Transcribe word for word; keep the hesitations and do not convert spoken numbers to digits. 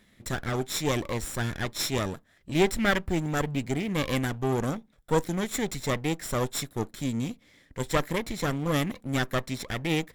ta auchiel e saa achiel. Liet mar piny mar digri ne en aboro. Koth nochwe tich adek saa ochiko okinyi, to chakre tich ang'wen nyaka tich adek